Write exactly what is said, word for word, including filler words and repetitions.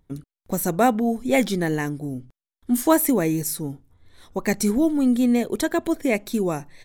kwa sababu ya jina langu. Mfuasi wa Yesu. Wakati huo mwingine utakapodhihakiwa